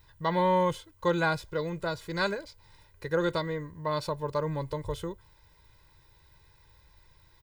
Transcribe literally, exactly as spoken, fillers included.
Vamos con las preguntas finales, que creo que también vas a aportar un montón, Josu.